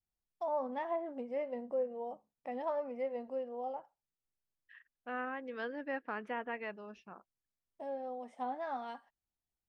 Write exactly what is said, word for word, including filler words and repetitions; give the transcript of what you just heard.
哦，那还是比这边贵多，感觉好像比这边贵多了。啊，你们那边房价大概多少？嗯，我想想啊，